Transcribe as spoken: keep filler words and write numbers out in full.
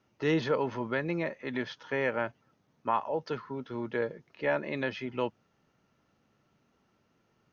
Deze overwinningen illustreren maar al te goed hoe de kernenergielobby